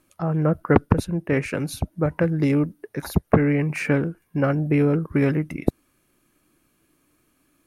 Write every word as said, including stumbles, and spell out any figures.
are not representations, but are lived, experiential, non-dual realities.